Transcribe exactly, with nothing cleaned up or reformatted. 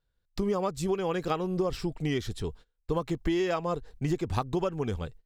তুমি আমার জীবনে অনেক আনন্দ আর সুখ নিয়ে এসেছো। তোমাকে পেয়ে আমার নিজেকে ভাগ্যবান মনে হয়।